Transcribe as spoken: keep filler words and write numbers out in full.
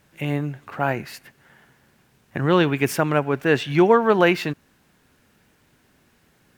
in Christ. And really, we could sum it up with this. Your relation